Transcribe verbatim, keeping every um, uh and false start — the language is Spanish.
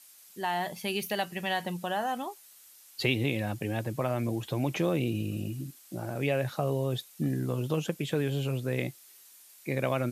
La, seguiste la primera temporada, ¿no? Sí, sí, la primera temporada me gustó mucho y había dejado los dos episodios esos de que grabaron